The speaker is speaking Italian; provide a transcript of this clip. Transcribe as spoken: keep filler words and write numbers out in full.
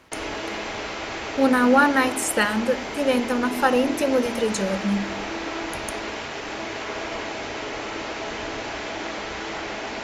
Una one night stand diventa un affare intimo di tre giorni.